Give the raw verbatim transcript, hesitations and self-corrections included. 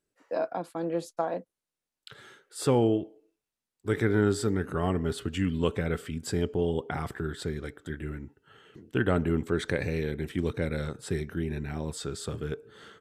a fungicide. So, like as an agronomist, would you look at a feed sample after, say, like they're doing, they're done doing first cut hay, and if you look at a, say, a green analysis of it,